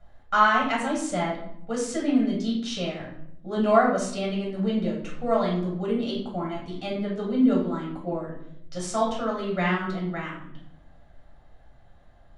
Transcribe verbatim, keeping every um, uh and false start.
I, as I said, was sitting in the deep chair. Lenora was standing in the window, twirling the wooden acorn at the end of the window blind cord, desultorily round and round.